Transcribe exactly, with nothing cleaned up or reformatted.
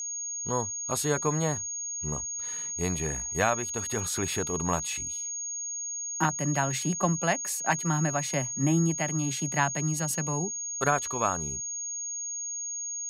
No, asi jako mě. No, jenže já bych to chtěl slyšet od mladších. A ten další komplex, ať máme vaše nejniternější trápení za sebou? Ráčkování.